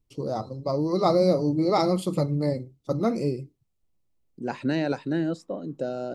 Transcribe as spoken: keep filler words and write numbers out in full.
يا عم بقى ويقول عليا وبيقول على نفسه فنان، فنان ايه؟ لحنايه لحنايه يا اسطى انت.